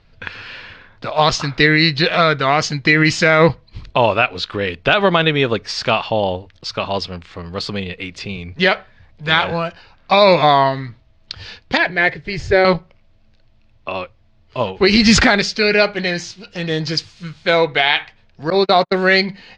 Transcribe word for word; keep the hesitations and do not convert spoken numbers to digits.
The Austin Theory, uh, the Austin Theory cell. Oh, that was great. That reminded me of like Scott Hall, Scott Hall's from, from WrestleMania eighteen. Yep, that yeah. one. Oh, um, Pat McAfee cell. Oh, oh. Where he just kind of stood up and then and then just fell back, rolled out the ring,